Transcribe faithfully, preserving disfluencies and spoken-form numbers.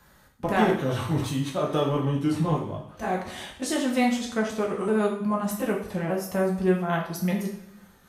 papierka tak. rzucić, a ta to jest norma. Tak. Myślę, że większość klasztor, monasterów, które teraz budowano, to jest między